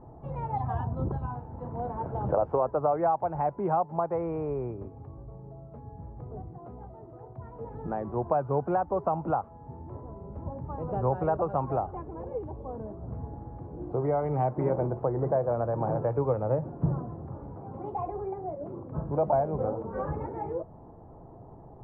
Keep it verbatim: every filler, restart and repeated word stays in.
चला सो आता जाऊया आपण हॅपी हब मध्ये. नाही झोपा झोपला तो संपला झोपला तो संपला. So we are in happy hub. आणि पहिले काय करणार आहे माझा टॅटू करणार आहे. तुला पाहिजे का